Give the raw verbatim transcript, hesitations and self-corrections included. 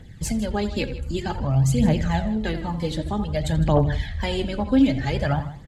星嘅威脅以及俄羅斯喺太空對抗技術方面嘅進步，係美國官員睇到啦。